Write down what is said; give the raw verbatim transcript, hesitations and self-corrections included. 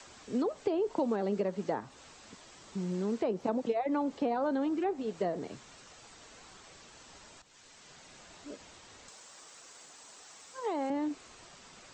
não tem como ela engravidar. Não tem. Se a mulher não quer, ela não engravida, né? É.